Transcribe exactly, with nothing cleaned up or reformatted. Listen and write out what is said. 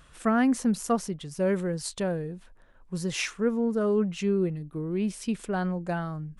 Frying some sausages over a stove was a shriveled old Jew in a greasy flannel gown.